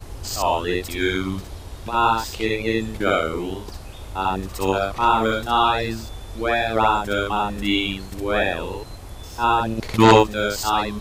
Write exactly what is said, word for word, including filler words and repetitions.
Solitude, basking in gold, and to a paradise where Adam and Eve dwell, and of the time